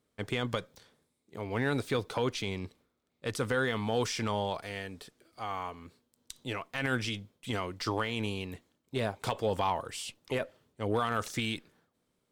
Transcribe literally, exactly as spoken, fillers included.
nine p.m. But you know, when you're in the field coaching, it's a very emotional and um, you know, energy, you know, draining yeah. couple of hours. Yep. You know, we're on our feet.